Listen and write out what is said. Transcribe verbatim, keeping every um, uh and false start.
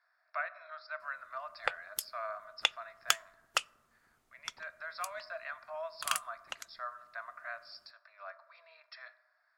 Biden was never in the military. It's um, it's a funny thing. We need to. There's always that impulse on like the conservative Democrats to be like, we need to